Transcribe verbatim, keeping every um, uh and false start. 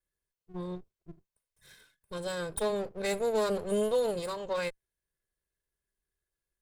음, 맞아요. 좀 외국은 운동 이런 거에